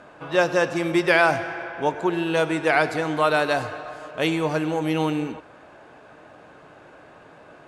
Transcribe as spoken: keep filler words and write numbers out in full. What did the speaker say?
محدثة بدعة وكل بدعة ضلالة. أيها المؤمنون،